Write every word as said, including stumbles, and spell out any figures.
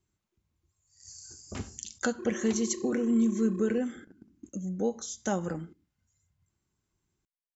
как проходить уровни выборы в бокс тавром